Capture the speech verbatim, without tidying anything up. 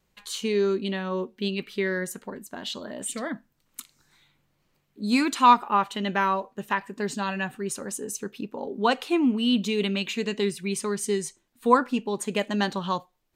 to, you know, being a peer support specialist. Sure. You talk often about the fact that there's not enough resources for people. What can we do to make sure that there's resources for people to get the mental health